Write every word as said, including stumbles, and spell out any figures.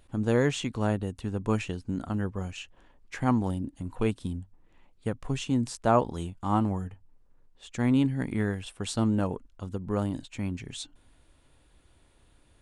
From there she glided through the bushes and underbrush, trembling and quaking, yet pushing stoutly onward, straining her ears for some note of the brilliant strangers.